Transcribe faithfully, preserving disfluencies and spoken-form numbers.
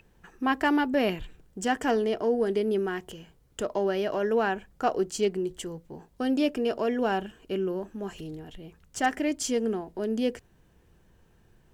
Maka maber, Jakal ne owuonde ni make to oweye olwar ka ochiegni chopo. Ondiek ne olwar e lo mohinyore. Chakre chieng'no, Ondiek